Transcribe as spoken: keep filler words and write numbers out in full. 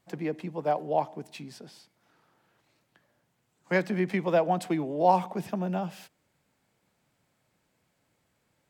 to be a people that walk with Jesus. We have to be people that once we walk with him enough,